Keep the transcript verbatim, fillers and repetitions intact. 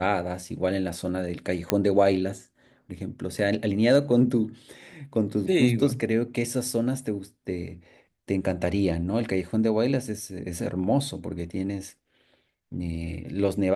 igual en la zona del Callejón de Huaylas, por ejemplo. O sea, alineado con tu, con tus Sí, gustos, creo que esas zonas te, gus- te, te encantarían, ¿no? El Callejón de Huaylas es, es hermoso porque tienes eh, los nevados